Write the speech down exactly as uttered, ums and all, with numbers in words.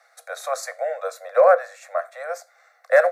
As pessoas, segundo as melhores estimativas, eram